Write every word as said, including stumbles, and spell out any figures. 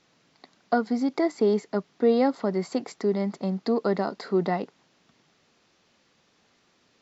a visitor says a prayer for the six students and two adults who died